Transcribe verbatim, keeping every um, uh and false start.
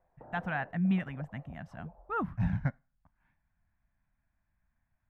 That's what I immediately was thinking of, so, woo!